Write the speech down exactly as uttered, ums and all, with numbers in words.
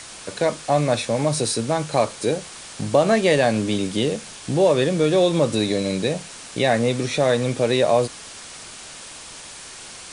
Anlaşma masasından kalktı. Bana gelen bilgi bu haberin böyle olmadığı yönünde. Yani Ebru Şahin'in parayı az